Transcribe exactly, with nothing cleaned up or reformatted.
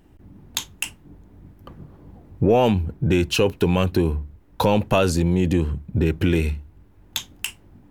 Worm dey chop tomato come pass the middle dey play.